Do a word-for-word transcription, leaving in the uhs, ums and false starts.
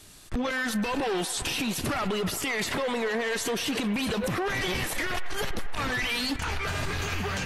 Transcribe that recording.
Where's Bubbles? She's probably upstairs combing her hair so she can be the prettiest girl at the party.